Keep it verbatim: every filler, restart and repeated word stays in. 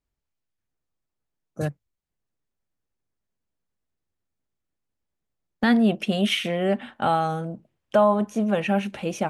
对。那你平时嗯、呃都基本上是陪小